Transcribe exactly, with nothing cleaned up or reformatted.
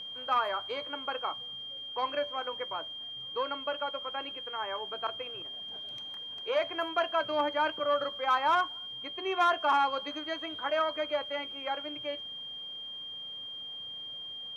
आया एक नंबर का कांग्रेस वालों के पास, दो नंबर का तो पता नहीं कितना आया, वो बताते ही नहीं है। एक नंबर का दो हजार करोड़ रुपया आया। कितनी बार कहा, वो दिग्विजय सिंह खड़े होकर कहते हैं कि अरविंद के